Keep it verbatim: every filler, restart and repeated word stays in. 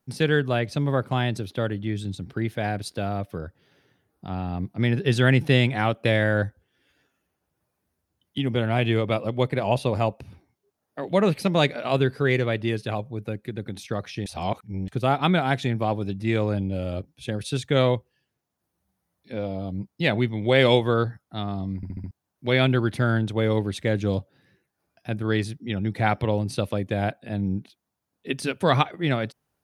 considered like some of our clients have started using some prefab stuff or, um, I mean, is there anything out there, you know, better than I do about like what could also help or what are some like other creative ideas to help with the, the construction talk? Cause I, I'm actually involved with a deal in uh, San Francisco. Um, yeah, we've been way over, um, way under returns, way over schedule, had to raise, you know, new capital and stuff like that. And it's a, for a high, you know, it's,